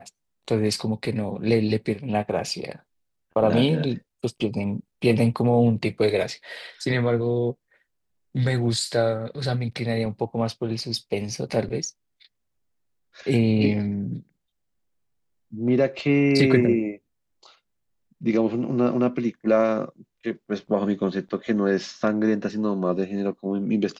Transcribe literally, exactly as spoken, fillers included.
Entonces como que no, le, le pierden la gracia. Para Ya, ya. mí, pues pierden, pierden como un tipo de gracia. Sin embargo, me gusta, o sea, me inclinaría un poco más por el suspenso, tal vez. Mi- Em, Mira sí, cuéntame. que, digamos, un- una, una película que, pues, bajo mi concepto, que no es sangrienta, sino más de género como in-